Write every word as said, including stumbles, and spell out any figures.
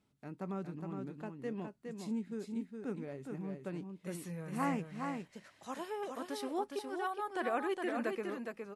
タマウドの方に向かってもいち、にふん、いっぷんぐらいですね、本当に。ですよね。はい、はい。これ、私、ウォーキングであのあたり歩いてるんだけど、